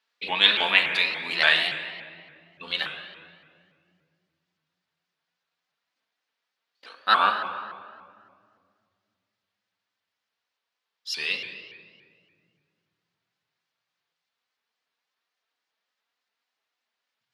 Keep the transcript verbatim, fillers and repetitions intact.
o nel momento in cui l'hai nominato. Ah. Sì.